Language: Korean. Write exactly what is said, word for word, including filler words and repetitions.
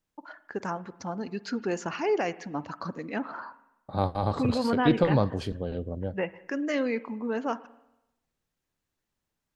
그다음부터는 유튜브에서 하이라이트만 봤거든요. 아, 궁금은 그러셨어요. 하니까. 일 편만 보신 거예요, 그러면? 네, 끝 내용이 궁금해서